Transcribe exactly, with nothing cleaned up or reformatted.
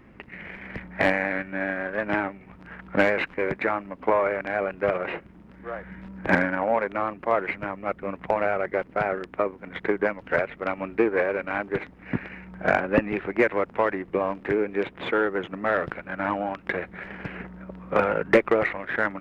And uh, then I'm going to ask uh, John McCloy and Alan Dulles. Right. And I wanted nonpartisan. I'm not going to point out I got five Republicans, two Democrats, but I'm going to do that. And I'm just, uh, then you forget what party you belong to and just serve as an American. And I want uh, uh, Dick Russell and Sherman